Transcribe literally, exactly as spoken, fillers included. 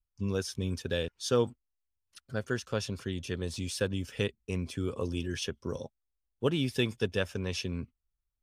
listening today. So my first question for you, Jim, is you said you've hit into a leadership role. What do you think the definition